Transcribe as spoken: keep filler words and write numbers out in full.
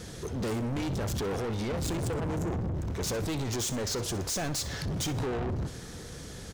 they meet after a whole year, so it's a rendezvous. Because I think it just makes absolute sense to go